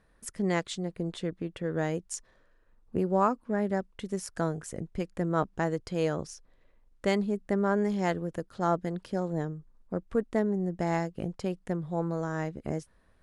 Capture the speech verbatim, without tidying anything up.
connection to contributor writes, "We walk right up to the skunks and pick them up by the tails, then hit them on the head with a club and kill them, or put them in the bag and take them home alive as